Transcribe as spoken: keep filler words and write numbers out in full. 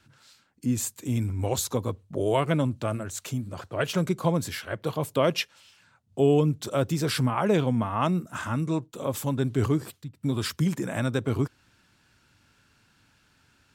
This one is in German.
ist in Moskau geboren und dann als Kind nach Deutschland gekommen. Sie schreibt auch auf Deutsch. Und äh, dieser schmale Roman handelt äh, von den berüchtigten oder spielt in einer der berüchtigten